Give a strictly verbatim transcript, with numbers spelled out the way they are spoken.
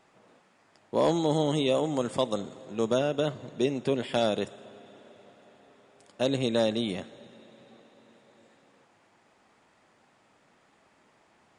وأمه هي أم الفضل لبابة بنت الحارث الهلالية.